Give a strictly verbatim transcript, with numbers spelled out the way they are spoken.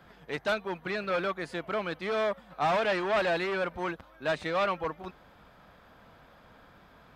están cumpliendo lo que se prometió. Ahora igual a Liverpool, la llevaron por puntos.